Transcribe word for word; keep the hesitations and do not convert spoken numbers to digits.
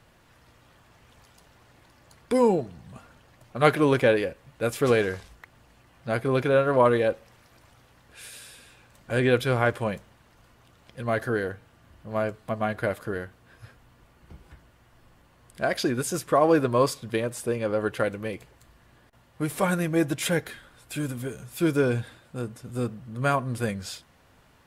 Boom! I'm not going to look at it yet. That's for later. Not going to look at it underwater yet. I gotta get up to a high point in my career. In my, my Minecraft career. Actually, this is probably the most advanced thing I've ever tried to make. We finally made the trek through the through the the, the, the mountain things.